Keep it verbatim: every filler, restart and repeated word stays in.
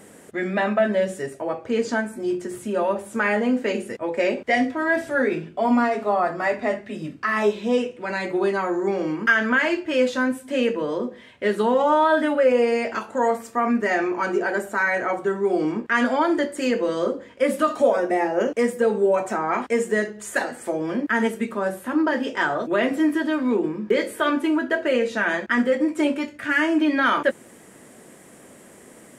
Remember, nurses, our patients need to see our smiling faces, okay? Then periphery. Oh my God, my pet peeve. I hate when I go in a room and my patient's table is all the way across from them on the other side of the room. And on the table is the call bell, is the water, is the cell phone. And it's because somebody else went into the room, did something with the patient, and didn't think it kind enough to